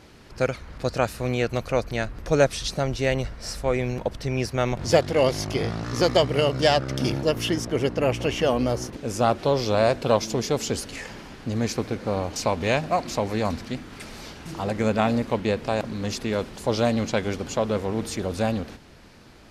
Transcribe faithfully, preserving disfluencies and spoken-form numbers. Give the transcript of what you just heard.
Potrafią niejednokrotnie polepszyć nam dzień swoim optymizmem. Za troskę, za dobre obiadki, za wszystko, że troszczą się o nas. Za to, że troszczą się o wszystkich. Nie myślą tylko o sobie, no, są wyjątki, ale generalnie kobieta myśli o tworzeniu czegoś do przodu, ewolucji, rodzeniu.